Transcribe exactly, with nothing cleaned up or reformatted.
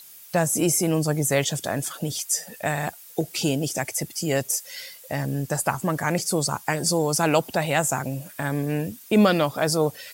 Das ist in unserer Gesellschaft einfach nicht äh, okay, nicht akzeptiert. Ähm, das darf man gar nicht so, sa- so salopp daher sagen. Ähm, immer noch, also